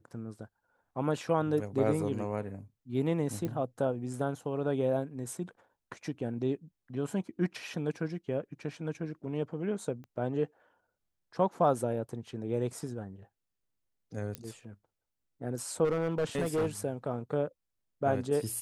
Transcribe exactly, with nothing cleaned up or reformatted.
baktığımızda. Ama şu anda Ve dediğin gibi bazılarında var ya. yeni Hı nesil, hı. hatta bizden sonra da gelen nesil küçük yani, de, diyorsun ki üç yaşında çocuk, ya üç yaşında çocuk bunu yapabiliyorsa bence çok fazla hayatın içinde, gereksiz bence diye Evet. düşünüyorum. Yani sorunun başına Neyse. gelirsem kanka, Evet bence his